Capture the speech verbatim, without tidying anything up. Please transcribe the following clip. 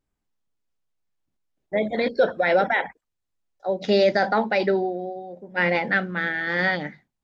ได้จะได้จดไว้ว่าแบบโอเคจะต้องไปดูคุณมายแนะนำมา